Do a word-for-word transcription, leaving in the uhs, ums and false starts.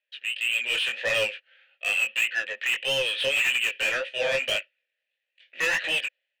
speaking English in front of uh, a big group of people. It's only going to get better for him, but very cool to